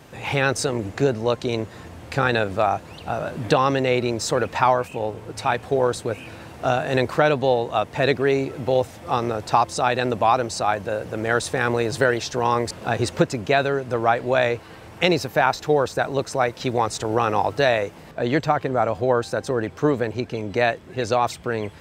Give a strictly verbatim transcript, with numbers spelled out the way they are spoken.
handsome, good-looking, kind of uh, uh, dominating, sort of powerful type horse with uh, an incredible uh, pedigree, both on the top side and the bottom side. The, the mare's family is very strong. Uh, he's put together the right way, and he's a fast horse that looks like he wants to run all day. Uh, you're talking about a horse that's already proven he can get his offspring